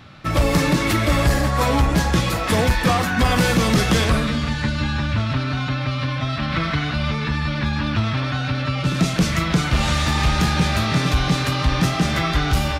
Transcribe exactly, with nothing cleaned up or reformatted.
Don't block my rhythm again.